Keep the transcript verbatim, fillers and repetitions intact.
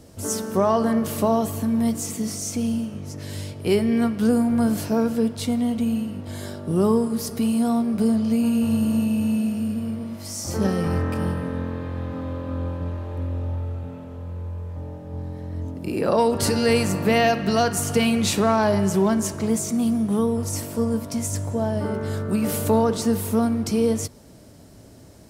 Sprawling forth amidst the seas, in the bloom of her virginity, rose beyond belief, Psyche. The altar lays bare blood-stained shrines, once glistening groves full of disquiet. We forge the frontiers.